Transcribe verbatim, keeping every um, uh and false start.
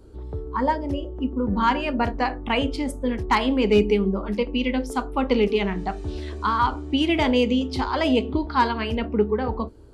అలాగని ఇప్పుడు భార్య భర్త ట్రై చేస్తున్న టైం ఏదైతే ఉందో అంటే పీరియడ్ ఆఫ్ సబ్ఫర్టిలిటీ అని అంటాం, ఆ పీరియడ్ అనేది చాలా ఎక్కువ కాలం అయినప్పుడు కూడా ఒక